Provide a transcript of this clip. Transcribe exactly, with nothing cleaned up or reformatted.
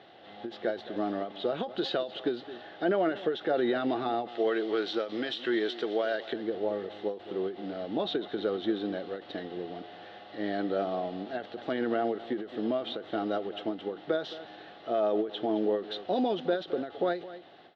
This guy's the runner-up. So I hope this helps, because I know when I first got a Yamaha outboard, it was a mystery as to why I couldn't get water to flow through it. And uh, mostly it's because I was using that rectangular one. And um, after playing around with a few different muffs, I found out which ones work best, uh, which one works almost best, but not quite.